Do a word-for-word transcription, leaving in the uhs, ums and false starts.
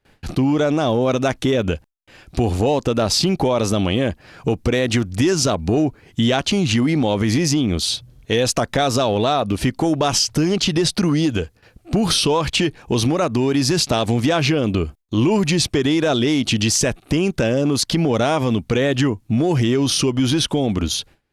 Dura na hora da queda. Por volta das cinco horas da manhã, o prédio desabou e atingiu imóveis vizinhos. Esta casa ao lado ficou bastante destruída. Por sorte, os moradores estavam viajando. Lourdes Pereira Leite, de setenta anos, que morava no prédio, morreu sob os escombros.